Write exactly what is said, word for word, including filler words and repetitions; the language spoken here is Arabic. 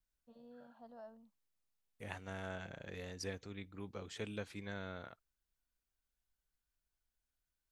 ايه حلو قوي. احنا يعني زي ما تقولي جروب او شله فينا